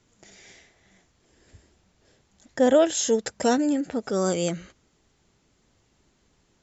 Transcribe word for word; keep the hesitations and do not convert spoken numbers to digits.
король шут камнем по голове